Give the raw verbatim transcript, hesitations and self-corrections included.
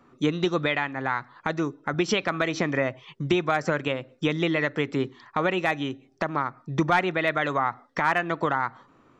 ಎಂದಿಗೂ ಬೇಡ ಅನ್ನಲ್ಲ. ಅದು ಅಭಿಷೇಕ್ ಅಂಬರೀಷ್ ಅಂದರೆ ಡಿ ಬಾಸ್ ಅವ್ರಿಗೆ ಎಲ್ಲಿಲ್ಲದ ಪ್ರೀತಿ. ಅವರಿಗಾಗಿ ತಮ್ಮ ದುಬಾರಿ ಬೆಲೆ ಬಾಳುವ ಕಾರನ್ನು ಕೂಡ